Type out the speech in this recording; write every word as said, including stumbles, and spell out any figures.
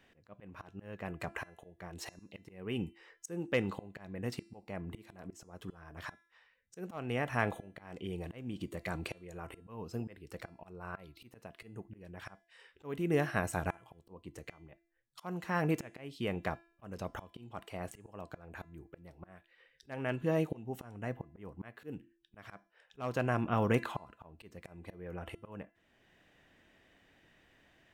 ก็เป็นพาร์ทเนอร์กันกับทางโครงการแชมป์ Engineering ซึ่งเป็นโครงการ Mentorship โปรแกรมที่คณะวิศวะจุฬานะครับซึ่งตอนนี้ทางโครงการเองได้มีกิจกรรม Career Roundtable ซึ่งเป็นกิจกรรมออนไลน์ที่จะจัดขึ้นทุกเดือนนะครับโดยที่เนื้อหาสาระของตัวกิจกรรมเนี่ยค่อนข้างที่จะใกล้เคียงกับ On the Job Talking Podcast ที่พวกเรากำลังทำอยู่เป็นอย่างมากดังนั้นเพื่อให้คุณผู้ฟังได้ผลประโยชน์มากขึ้นนะครับเราจะนำเอา record ของกิจกรรม Career Roundtable เนี่ย